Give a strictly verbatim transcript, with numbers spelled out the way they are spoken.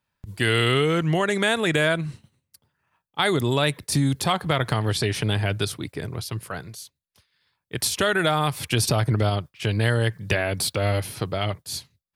Good morning, Manly Dad. I would like to talk about a conversation I had this weekend with some friends. It started off just talking about generic dad stuff, about